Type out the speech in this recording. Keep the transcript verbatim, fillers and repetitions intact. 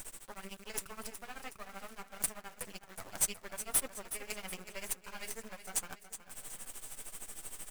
o en inglés, como si fuera a recordar una frase de una película o así, pero no sé por qué viene en inglés, a veces me pasa.